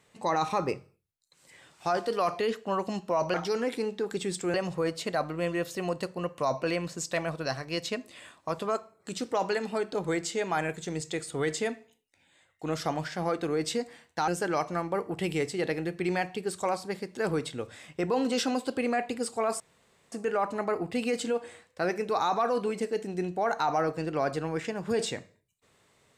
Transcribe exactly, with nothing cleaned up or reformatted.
করা হবে। হয়তো লটের কোনো রকম প্রবলেমের জন্য কিন্তু কিছু প্রবলেম হয়েছে, ডাব্লিউবিএমএফসির মধ্যে কোনো প্রবলেম সিস্টেমে হয়তো দেখা গিয়েছে, অথবা কিছু প্রবলেম হয়তো হয়েছে, মাইনর কিছু মিস্টেক্স হয়েছে, কোনো সমস্যা হয়তো রয়েছে, তার লট নাম্বার উঠে গিয়েছে, যেটা কিন্তু প্রি ম্যাট্রিক স্কলারশিপের ক্ষেত্রে হয়েছিল। এবং যে সমস্ত প্রি ম্যাট্রিক স্কলারশিপের লট নাম্বার উঠে গিয়েছিল তাদের কিন্তু আবারও দুই থেকে তিন দিন পর আবারও কিন্তু লট জেনারেশন হয়েছে।